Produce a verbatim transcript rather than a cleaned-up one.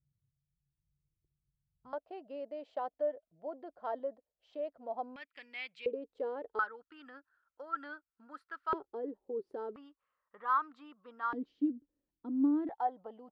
आखे गेदे शात्तर बुद्ध खालिद शेख मोहम्मद कन्नै जेह्ड़े चार आरोपी न ओह् न मुस्तफा अल हौसावी, रामजी बिनालशिभ, अम्मार अल बलूची